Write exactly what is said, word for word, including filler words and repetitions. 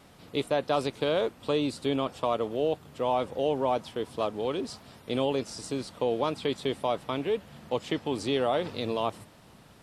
If that does occur, please do not try to walk, drive or ride through floodwaters. In all instances, call one three two five hundred or triple zero in life.